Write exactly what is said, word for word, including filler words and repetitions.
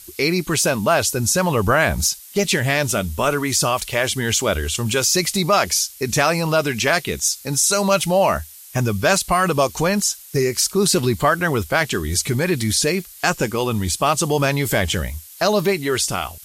eighty percent less than similar brands. Get your hands on buttery soft cashmere sweaters from just sixty bucks, Italian leather jackets, and so much more. And the best part about Quince, they exclusively partner with factories committed to safe, ethical, and responsible manufacturing. Elevate your style